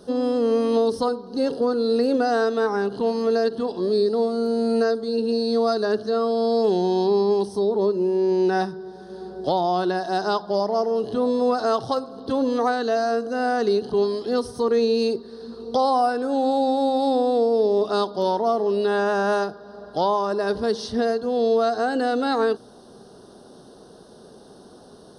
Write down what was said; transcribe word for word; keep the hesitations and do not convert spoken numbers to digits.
مصدق لما معكم لتؤمنن به ولتنصرنه قال أأقررتم وأخذتم على ذلكم إصري قالوا أقررنا قال فاشهدوا وأنا معكم